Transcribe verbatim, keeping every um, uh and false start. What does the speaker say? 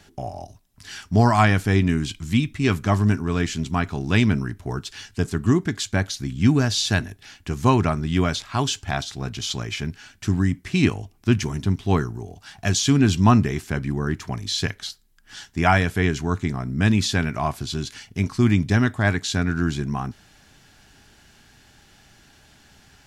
all. More I F A News. V P of Government Relations Michael Lehman reports that the group expects the U S Senate to vote on the U S House-passed legislation to repeal the joint employer rule as soon as Monday, February twenty-sixth. The I F A is working on many Senate offices, including Democratic senators in Montana.